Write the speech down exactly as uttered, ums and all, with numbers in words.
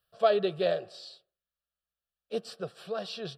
fight against. It's the flesh's